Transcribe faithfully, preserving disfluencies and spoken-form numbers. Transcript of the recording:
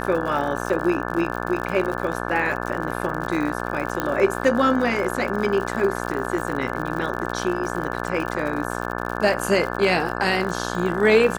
for a while, so we, we, we came across that and the fondues quite a lot. It's the one where it's like mini toasters, isn't it? And you melt the cheese and the potatoes. That's it, yeah. And she raved